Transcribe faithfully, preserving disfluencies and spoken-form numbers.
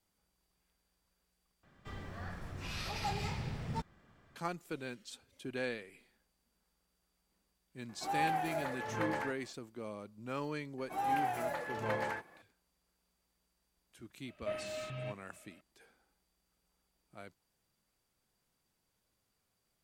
Confidence today in standing in the true grace of God, knowing what you have provided to keep us on our feet. I